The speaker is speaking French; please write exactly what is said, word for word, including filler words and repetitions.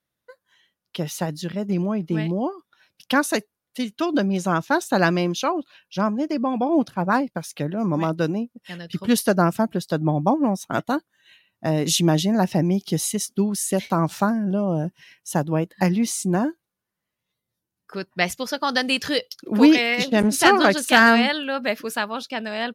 que ça durait des mois et des ouais. mois. Puis quand c'était le tour de mes enfants, c'était la même chose. J'emmenais des bonbons au travail parce que là, à un moment ouais. donné, puis plus tu as d'enfants, plus tu as de bonbons, là, on s'entend. Euh, j'imagine la famille qui a six, douze, sept enfants, là, euh, ça doit être hallucinant. Écoute, ben c'est pour ça qu'on donne des trucs. Pour, oui, euh, j'aime ça, ça dure jusqu'à Noël, là, ben il faut savoir jusqu'à Noël